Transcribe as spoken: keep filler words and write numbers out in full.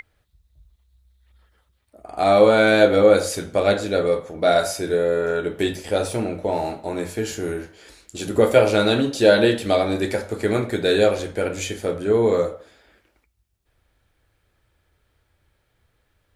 Ah ouais, bah ouais, c'est le paradis là-bas. Pour... Bah, c'est le, le pays de création, donc quoi, en, en effet, je, j'ai de quoi faire. J'ai un ami qui est allé, qui m'a ramené des cartes Pokémon que d'ailleurs j'ai perdu chez Fabio. euh,